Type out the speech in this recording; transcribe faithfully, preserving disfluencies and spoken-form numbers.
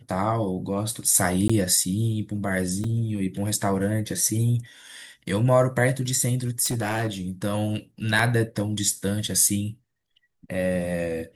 tal, eu gosto de sair assim, ir pra um barzinho, ir pra um restaurante assim. Eu moro perto de centro de cidade, então nada é tão distante assim.